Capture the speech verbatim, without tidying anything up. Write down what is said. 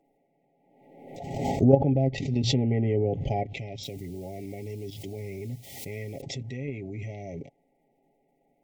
Welcome back to the Cinemania World Podcast, everyone. My name is Dwayne, and today we have